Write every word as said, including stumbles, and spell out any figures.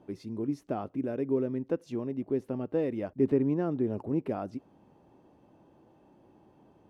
ai singoli Stati la regolamentazione di questa materia, determinando in alcuni casi